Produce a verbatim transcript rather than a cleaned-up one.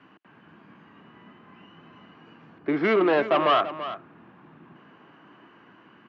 Ты жирная сама.